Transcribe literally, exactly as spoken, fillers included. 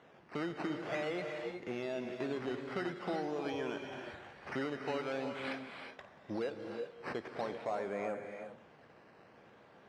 three two K, and it is a pretty cool little unit. three and a quarter inch width, six point five amp.